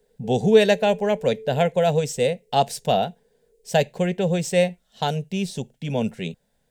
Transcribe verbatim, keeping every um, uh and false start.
বহু এলেকাৰ পৰা প্ৰত্যাহাৰ কৰা হৈছে আপস্পা, স্বাক্ষৰিত হৈছে শান্তি চুক্তি মন্ত্ৰী।